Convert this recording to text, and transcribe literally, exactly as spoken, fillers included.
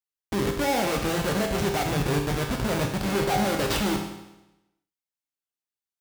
对，我觉得那就是咱们的，我们不可能就是完美的去